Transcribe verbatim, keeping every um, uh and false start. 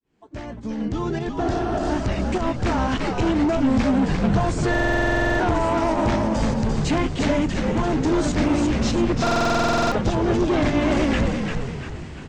눈을 봐, 거봐, 있는 곳으로 Check it, one, two, three, 씹어보는 게